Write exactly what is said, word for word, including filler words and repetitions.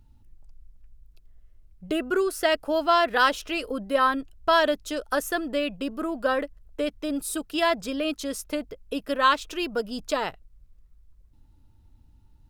डिब्रू सैखोवा राश्ट्री उद्यान भारत च असम दे डिब्रूगढ़ ते तिनसुकिया जि'लें च स्थित इक राश्ट्री बगीचा ऐ।